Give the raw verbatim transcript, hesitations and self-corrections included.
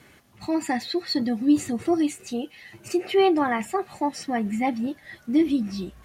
Prend sa source du ruisseau Forestier, situé dans la Saint-François-Xavier de Vigier.